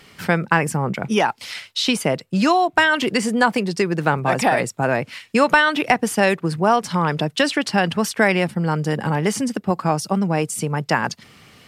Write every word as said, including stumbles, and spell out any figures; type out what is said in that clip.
from Alexandra. Yeah. She said, your boundary, this is nothing to do with the vampire okay. sprays, by the way. Your boundary episode was well timed. I've just returned to Australia from London and I listened to the podcast on the way to see my dad.